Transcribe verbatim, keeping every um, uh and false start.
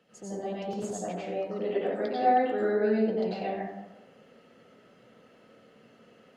In the nineteenth century included a brickyard, brewery, and daycare.